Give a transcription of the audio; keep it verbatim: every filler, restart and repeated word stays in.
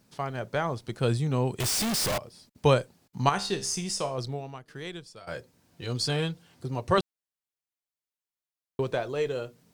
find that balance because, you know, it seesaws. But my shit seesaws more on my creative side. You know what I'm saying? Because my personal with that later